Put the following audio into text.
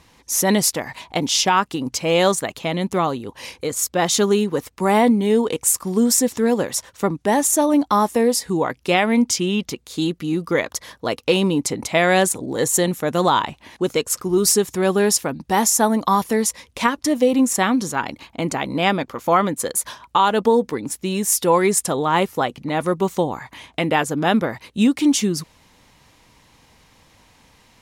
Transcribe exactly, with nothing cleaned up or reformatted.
Sinister and shocking tales that can enthrall you, especially with brand new exclusive thrillers from best-selling authors who are guaranteed to keep you gripped, like Amy Tintera's Listen for the Lie. With exclusive thrillers from best-selling authors, captivating sound design, and dynamic performances, Audible brings these stories to life like never before. And as a member, you can choose